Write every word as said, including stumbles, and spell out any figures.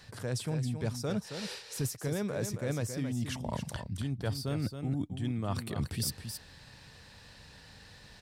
création, création d'une personne, personne. Ça, c'est quand ça, même, c'est quand même, c'est quand même assez, assez unique, je crois. D'une personne, personne ou d'une marque, marque puisque